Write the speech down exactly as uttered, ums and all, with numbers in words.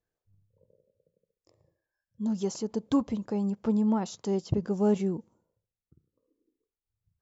ну если ты тупенькая не понимаешь что я тебе говорю